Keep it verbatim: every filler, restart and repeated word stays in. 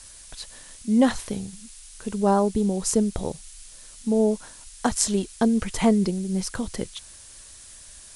But nothing could well be more simple, more utterly unpretending than this cottage.